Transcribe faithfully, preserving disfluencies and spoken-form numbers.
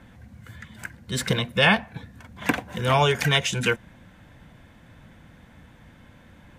Disconnect that, and then all your connections are